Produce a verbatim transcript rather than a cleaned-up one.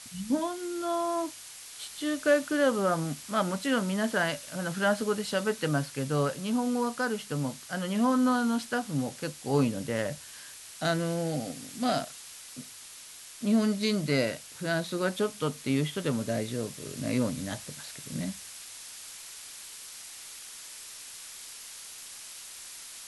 日本の地中海クラブは、まあもちろん皆さん、あのフランス語で喋ってますけど、日本語わかる人も、あの日本のあのスタッフも結構多いので、あの、まあ、日本人でフランス語はちょっとっていう人でも大丈夫なようになってますけどね。